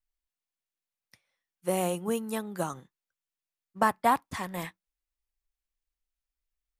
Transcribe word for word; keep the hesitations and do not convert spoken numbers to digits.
Về nguyên nhân gần, Badattana.